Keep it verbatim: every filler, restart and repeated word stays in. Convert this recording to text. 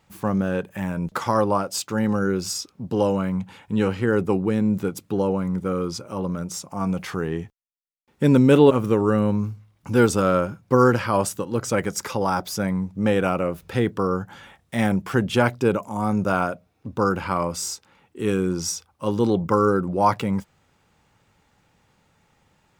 from it and car lot streamers blowing, and you'll hear the wind that's blowing those elements on the tree. In the middle of the room, there's a birdhouse that looks like it's collapsing, made out of paper, and projected on that birdhouse is a little bird walking.